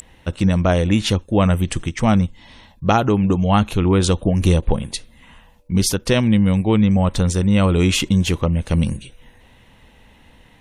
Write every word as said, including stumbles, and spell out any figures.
lakini ambaye licha kuwa na vitu kichwani bado mdomo wake uliweza kuongea point. mister Tem ni miongoni mwa Watanzania walioishi nje kwa miaka mingi.